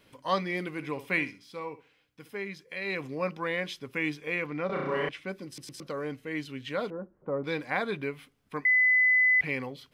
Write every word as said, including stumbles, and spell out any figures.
on the individual phases. So the phase A of one branch, the phase A of another branch, fifth and sixth are in phase with each other, are then additive from panels